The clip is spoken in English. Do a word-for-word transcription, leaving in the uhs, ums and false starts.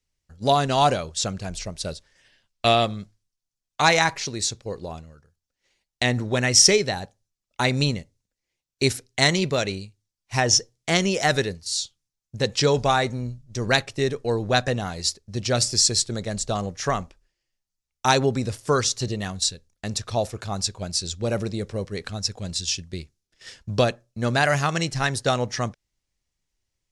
Law and auto, sometimes Trump says. Um, I actually support law and order. And when I say that, I mean it. If anybody has any evidence that Joe Biden directed or weaponized the justice system against Donald Trump, I will be the first to denounce it and to call for consequences, whatever the appropriate consequences should be. But no matter how many times Donald Trump